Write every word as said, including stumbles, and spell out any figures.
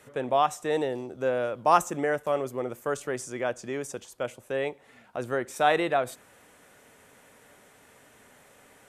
in Boston, and the Boston Marathon was one of the first races I got to do. It was such a special thing. I was very excited. I was